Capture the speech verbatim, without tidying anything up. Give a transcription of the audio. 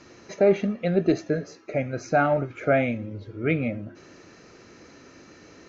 station in the distance came the sound of trains ringing.